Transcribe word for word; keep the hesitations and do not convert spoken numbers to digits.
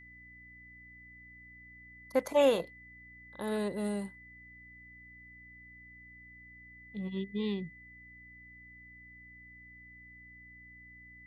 เท่ๆเออเอออืม